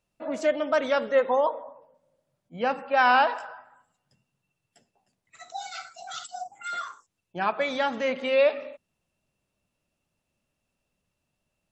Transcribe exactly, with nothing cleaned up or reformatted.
question number F देखो, F क्या है, यहां पे एफ देखिए,